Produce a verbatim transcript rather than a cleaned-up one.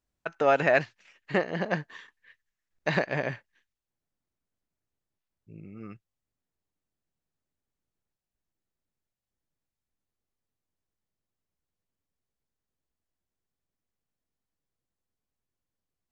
ตัวแทนอืม